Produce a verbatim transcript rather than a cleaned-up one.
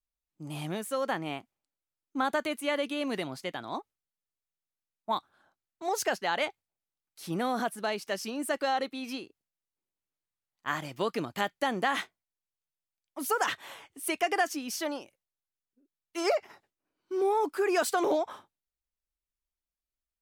眠そうだね。また徹夜でゲームでもしてたの？あ、もしかしてあれ？昨日発売した新作 アールピージー。あれ僕も買ったんだ。そうだ、せっかくだし一緒に。え？もうクリアしたの？